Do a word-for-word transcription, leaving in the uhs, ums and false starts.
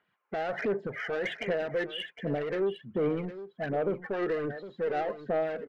Baskets of fresh cabbage, tomatoes, beans, and other produce sit outside